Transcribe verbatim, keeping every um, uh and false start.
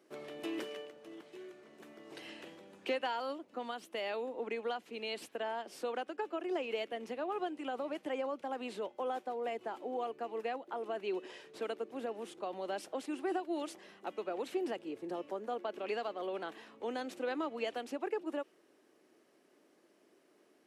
Què tal? Com esteu? Obriu la finestra. Sobretot que corri l'airet. Engegueu el ventilador, bé, traieu el televisor o la tauleta o el que vulgueu al badiu. Sobretot poseu-vos còmodes. O si us ve de gust, apropeu-vos fins aquí, fins al pont del Petroli de Badalona, on ens trobem avui. Atenció perquè podreu...